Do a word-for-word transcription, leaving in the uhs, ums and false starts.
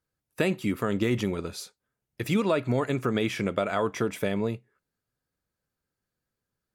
Thank you for engaging with us. If you would like more information about our church family,